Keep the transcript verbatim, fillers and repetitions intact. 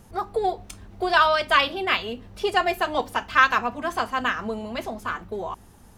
แล้วกูกูจะเอาใจที่ไหนที่จะไปสงบศรัทธากับพระพุทธศาสนามึงมึงไม่สงสารกู